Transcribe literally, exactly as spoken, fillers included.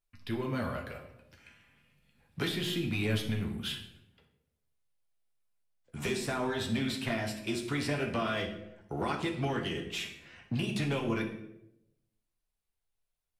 to America. This is C B S News. This hour's newscast is presented by Rocket Mortgage. Need to know what it...